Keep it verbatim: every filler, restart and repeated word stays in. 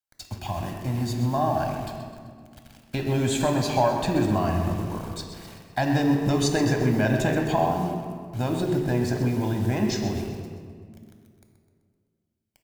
upon it in his mind. It moves from his heart to his mind, in other words. And then those things that we meditate upon, those are the things that we will eventually